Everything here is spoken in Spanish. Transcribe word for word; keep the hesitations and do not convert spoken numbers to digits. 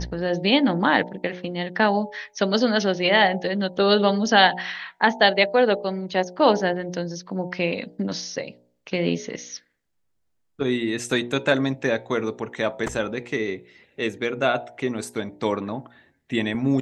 cosas bien o mal, porque al fin y al cabo somos una sociedad, entonces no todos vamos a, a estar de acuerdo con muchas cosas, entonces como que, no sé, ¿qué dices? Estoy, estoy totalmente de acuerdo porque a pesar de que es verdad que nuestro entorno tiene